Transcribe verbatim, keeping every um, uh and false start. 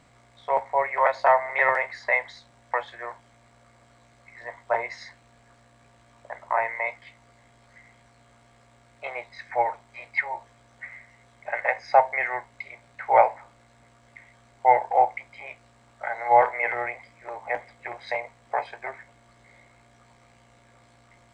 So for U S R mirroring, same procedure is in place, and I make init for D two and add submirror D twelve. For O P T and war mirroring, you have to do same procedure.